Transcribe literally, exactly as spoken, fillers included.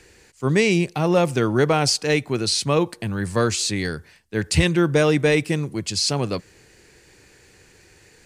For me, I love their ribeye steak with a smoke and reverse sear, their tender belly bacon, which is some of the